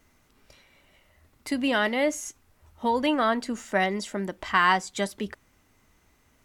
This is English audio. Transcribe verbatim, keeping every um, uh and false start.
To be honest, holding on to friends from the past just because